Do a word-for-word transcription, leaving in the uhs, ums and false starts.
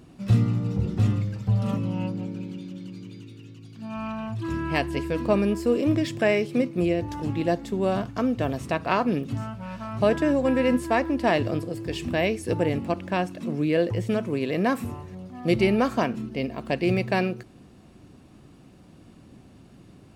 Herzlich willkommen zu Im Gespräch mit mir, Trudi Latour, am Donnerstagabend. Heute hören wir den zweiten Teil unseres Gesprächs über den Podcast Real is not real enough mit den Machern, den Akademikern